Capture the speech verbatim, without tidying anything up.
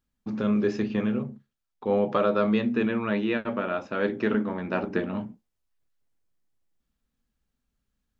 gustan de ese género, como para también tener una guía para saber qué recomendarte, ¿no?